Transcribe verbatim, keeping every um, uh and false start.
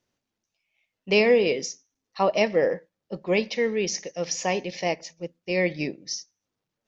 There is, however, a greater risk of side effects with their use.